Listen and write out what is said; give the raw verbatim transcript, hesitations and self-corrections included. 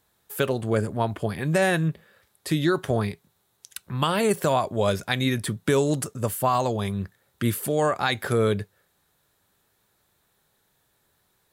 fiddled with at one point. And then to your point, my thought was I needed to build the following before I could